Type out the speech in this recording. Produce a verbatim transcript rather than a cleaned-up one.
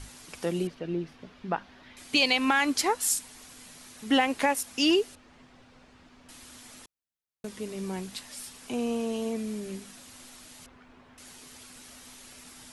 Listo, listo, listo. Va. Tiene manchas blancas y... No tiene manchas. Eh...